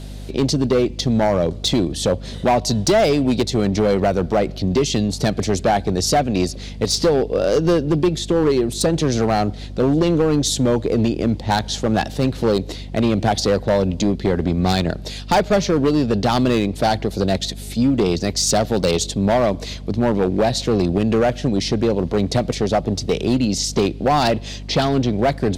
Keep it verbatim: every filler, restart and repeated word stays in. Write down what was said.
into the day tomorrow too. So while today we get to enjoy rather bright conditions, temperatures back in the seventies, it's still uh, the the big story centers around the lingering smoke and the impacts from that. Thankfully, any impacts to air quality do appear to be minor. High pressure really the dominating factor for the next few days, next several days. Tomorrow, with more of a westerly wind direction, we should be able to bring temperatures up into the eighties statewide, challenging records